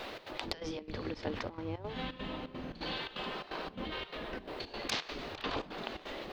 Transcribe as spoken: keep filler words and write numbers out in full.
Deuxième double salto arrière.